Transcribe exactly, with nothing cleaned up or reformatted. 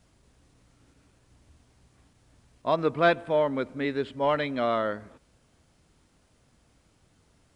On the platform with me this morning are